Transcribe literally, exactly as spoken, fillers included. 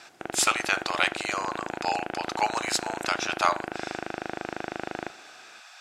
celý tento región bol pod komunizmom, takže tam